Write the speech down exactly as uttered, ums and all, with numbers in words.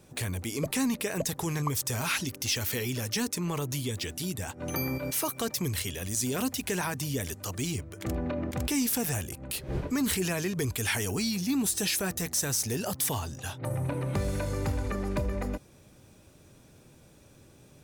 كان بإمكانك أن تكون المفتاح لاكتشاف علاجات مرضية جديدة فقط من خلال زيارتك العادية للطبيب. كيف ذلك؟ من خلال البنك الحيوي لمستشفى تكساس للأطفال.